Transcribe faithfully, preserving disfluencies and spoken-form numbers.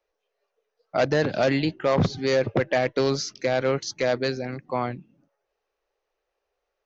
Other early crops were potatoes, carrots, cabbage and corn.